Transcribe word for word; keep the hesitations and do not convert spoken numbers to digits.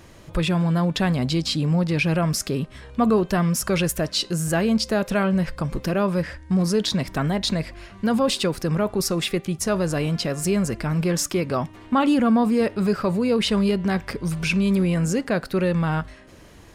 poziomu nauczania dzieci i młodzieży romskiej. Mogą tam skorzystać z zajęć teatralnych, komputerowych, muzycznych, tanecznych. Nowością w tym roku są świetlicowe zajęcia z języka angielskiego. Mali Romowie wychowują się jednak w brzmieniu języka, który ma